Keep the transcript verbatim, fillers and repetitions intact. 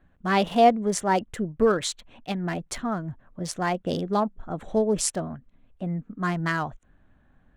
My head was like to burst, and my tongue was like a lump of holystone in my mouth.